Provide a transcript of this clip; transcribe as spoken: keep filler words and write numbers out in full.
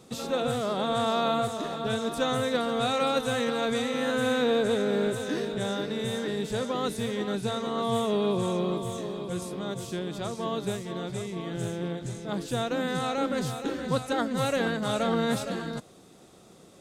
اشتاق دلترقم برا زینبیه یعنی میشه با سینه زنک قسمت شه با زینبیه محشر حرمش مطهر حرمش